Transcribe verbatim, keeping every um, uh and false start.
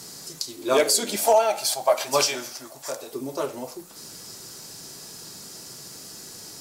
Qui, là, il n'y a que ceux qui font rien qui ne sont pas critiqués. Moi je, je le couperai peut-être au montage, je m'en fous.